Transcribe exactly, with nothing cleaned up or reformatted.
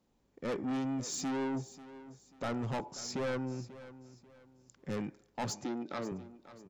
Edwin Siew, Tan Hock San, and Austen Ong.